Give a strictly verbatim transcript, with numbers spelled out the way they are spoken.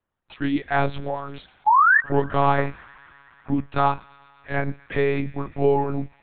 Three Aswars, Rogai, Ruta, and Pe were born.